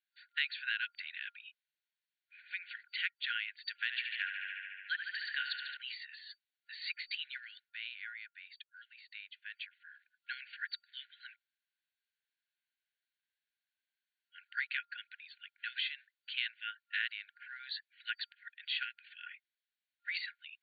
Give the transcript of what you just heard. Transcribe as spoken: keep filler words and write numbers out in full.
Thanks for that update, Abby. Moving from tech giants to venture capital, let's discuss Fleecis, the sixteen-year-old Bay Area-based early-stage venture firm known for its global investment on breakout companies like Notion, Canva, Adyen, Cruise, Flexport, and Shopify. Recently,